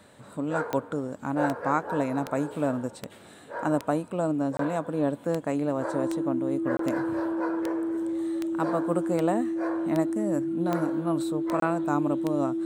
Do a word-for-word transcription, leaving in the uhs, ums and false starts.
ஃபுல்லாக கொட்டுது. ஆனால் பார்க்கல, ஏன்னா பைக்குள்ளே இருந்துச்சு. அந்த பைக்குள்ளே இருந்தேன்னு சொல்லி அப்படியே எடுத்து கையில் வச்சு வச்சு கொண்டு போய் கொடுத்தேன். அப்போ கொடுக்கையில் எனக்கு இன்னும் இன்னும் சூப்பரான தாமரைப்பூ